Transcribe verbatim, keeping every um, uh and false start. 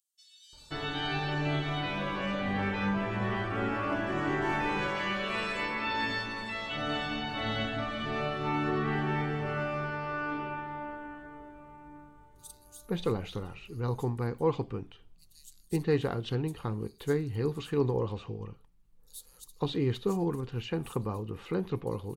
Beste luisteraars, welkom bij Orgelpunt. In deze uitzending gaan we twee heel verschillende orgels horen. Als eerste horen we het recent gebouwde Vlentrop-orgel